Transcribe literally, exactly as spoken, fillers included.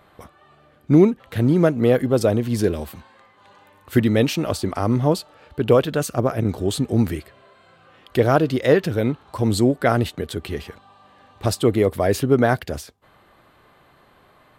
Nun kann niemand mehr über seine Wiese laufen. Für die Menschen aus dem Armenhaus bedeutet das aber einen großen Umweg. Gerade die Älteren kommen so gar nicht mehr zur Kirche. Pastor Georg Weißel bemerkt das.